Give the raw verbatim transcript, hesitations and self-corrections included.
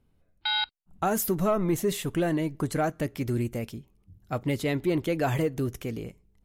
आज सुबह मिसेस शुक्ला ने गुजरात तक की दूरी तय की, अपने चैंपियन के गाढ़े दूध के लिए।